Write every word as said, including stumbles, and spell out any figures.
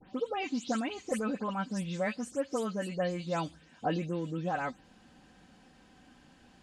Tudo bem, a gente também recebeu reclamações de diversas pessoas ali da região, ali do do Jaraguá